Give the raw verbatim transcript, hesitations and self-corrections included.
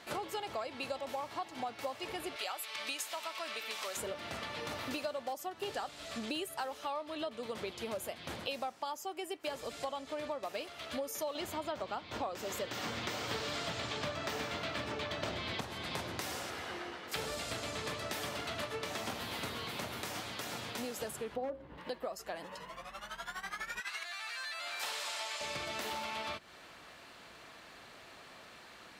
কৃষকজনে কয় বিগত বৰ্ষত মই প্ৰতি কেজি পিয়াজ বিশ টকাকৈ বিক্ৰী কৰিছিল বিগত বছৰ কেইটাত বীজ আৰু সাৰৰ মূল্য দুগুণ বৃদ্ধি হৈছে এইবাৰ পাঁচশ কেজি পিয়াজ উৎপাদন কৰিবৰ বাবে মোৰ চল্লিশ হাজাৰ টকা খৰচ হৈছিল News Desk Report, The Cross Current.